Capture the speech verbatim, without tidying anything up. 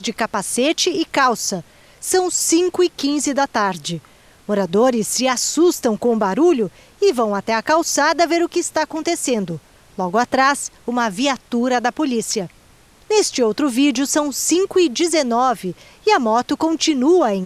de capacete e calça. São cinco e quinze da tarde. Moradores se assustam com o barulho e vão até a calçada ver o que está acontecendo. Logo atrás, uma viatura da polícia. Neste outro vídeo, são cinco e dezenove e a moto continua em